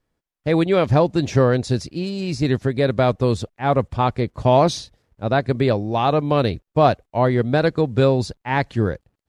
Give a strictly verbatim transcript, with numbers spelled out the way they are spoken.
Hey, when you have health insurance, it's easy to forget about those out-of-pocket costs. Now, that can be a lot of money, but are your medical bills accurate?